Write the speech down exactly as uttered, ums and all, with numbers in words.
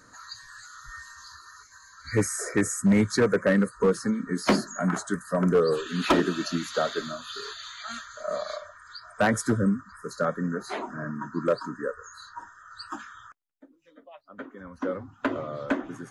his his nature, the kind of person, is understood from the initiative which he started now. So, uh, thanks to him for starting this, and good luck to the others. Andarki namaskaram. Uh, this is